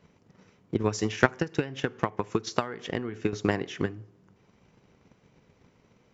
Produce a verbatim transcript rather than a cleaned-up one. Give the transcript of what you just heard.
It was instructed to ensure proper food storage and refuse management.